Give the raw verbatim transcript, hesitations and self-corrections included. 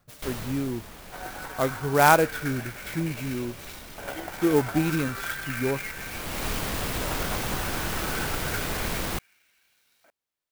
for you, our gratitude to you through obedience to your